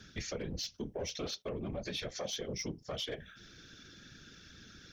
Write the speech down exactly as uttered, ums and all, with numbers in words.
diferents propostes per a una mateixa fase o subfase.